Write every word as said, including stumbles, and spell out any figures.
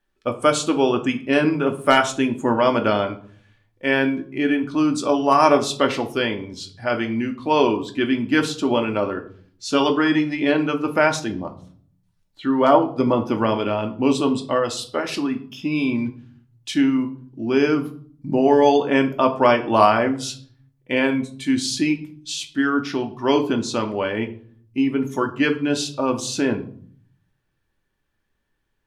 a festival at the end of fasting for Ramadan. And it includes a lot of special things, having new clothes, giving gifts to one another, celebrating the end of the fasting month. Throughout the month of Ramadan, Muslims are especially keen to live moral and upright lives and to seek spiritual growth in some way, even forgiveness of sin.